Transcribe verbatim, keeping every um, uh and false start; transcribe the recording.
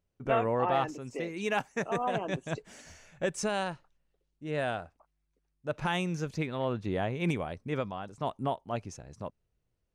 no, Aurora and you know, I understand. It's uh, yeah, the pains of technology. Eh? Anyway, never mind. It's not not like you say. It's not.